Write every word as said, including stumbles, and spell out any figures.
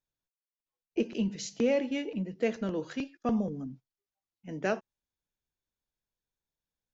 Ik ynvestearje yn de technology fan moarn en dat